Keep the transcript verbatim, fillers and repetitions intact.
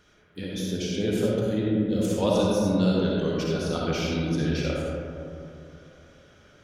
Er ist der stellvertretende Vorsitzende der Deutsch-Kasachischen Gesellschaft.